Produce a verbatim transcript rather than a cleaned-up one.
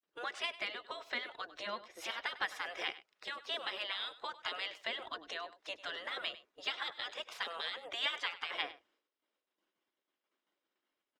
मुझे तेलुगु फिल्म उद्योग ज्यादा पसंद है क्योंकि महिलाओं को तमिल फिल्म उद्योग की तुलना में यहाँ अधिक सम्मान दिया जाता है।